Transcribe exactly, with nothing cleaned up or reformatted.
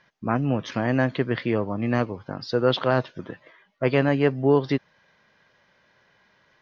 من مطمئنم که به خیابانی نگفتن، صداش قطع بوده، وگرنه یه بغضی